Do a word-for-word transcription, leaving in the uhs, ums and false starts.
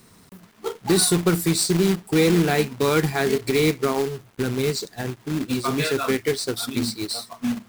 This superficially quail-like bird has a grey-brown plumage and two easily separated subspecies.